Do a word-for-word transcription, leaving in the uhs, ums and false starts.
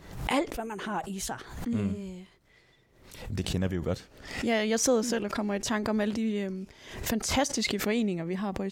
alt, hvad man har i sig. Mm. Øh, Det kender vi jo godt. Ja, jeg sidder selv og kommer i tanke om alle de øhm, fantastiske foreninger, vi har på